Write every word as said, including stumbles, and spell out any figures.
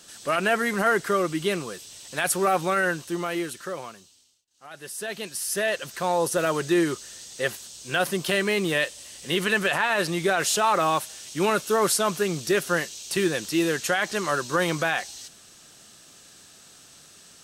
but I never even heard crow to begin with, and that's what I've learned through my years of crow hunting. All right, the second set of calls that I would do, if nothing came in yet, and even if it has and you got a shot off, you want to throw something different to them to either attract them or to bring them back.